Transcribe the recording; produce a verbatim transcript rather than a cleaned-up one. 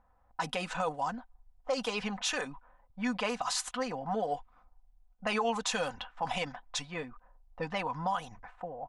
I gave her one, they gave him two, you gave us three or more. They all returned from him to you, though they were mine before.